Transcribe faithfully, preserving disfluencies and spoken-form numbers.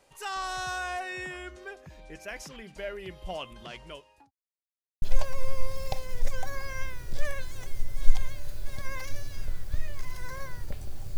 time! It's actually very important, like, no.